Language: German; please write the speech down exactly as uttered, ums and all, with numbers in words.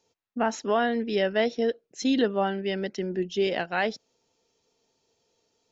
Was wollen wir, welche Ziele wollen wir mit dem Budget erreichen?